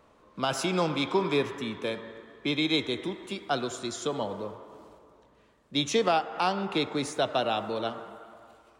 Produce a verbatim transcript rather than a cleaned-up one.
Ma se non vi convertite, perirete tutti allo stesso modo. Diceva anche questa parabola: